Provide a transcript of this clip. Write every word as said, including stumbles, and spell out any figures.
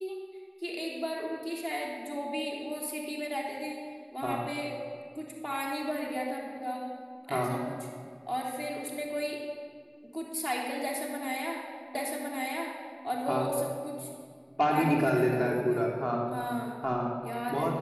कि एक बार उनकी शायद जो भी वो सिटी में रहते थे वहां हाँ पे कुछ पानी भर गया था पूरा, ऐसा हाँ कुछ। और फिर उसने कोई कुछ साइकिल जैसा बनाया बनाया और वो हाँ। सब कुछ पानी पानी निकाल भर देता देता है था पूरा, पूरा। हाँ हाँ हाँ। याद है। बहुत